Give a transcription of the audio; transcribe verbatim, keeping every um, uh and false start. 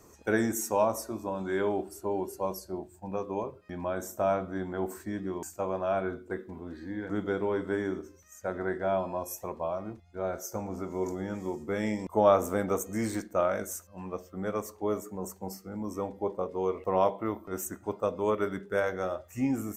três sócios, onde eu sou o sócio fundador, e mais tarde meu filho estava na área de tecnologia, liberou e veio se agregar ao nosso trabalho. Já estamos evoluindo bem com as vendas digitais. Uma das primeiras coisas que nós construímos é um cotador próprio. Esse cotador ele pega quinze